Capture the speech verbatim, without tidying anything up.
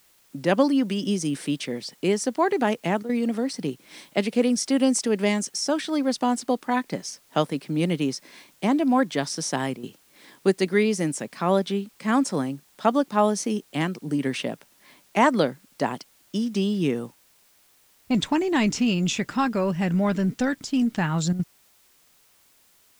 W B E Z Features is supported by Adler University, educating students to advance socially responsible practice, healthy communities, and a more just society. With degrees in psychology, counseling, public policy, and leadership. Adler dot E D U. In twenty nineteen, Chicago had more than thirteen thousand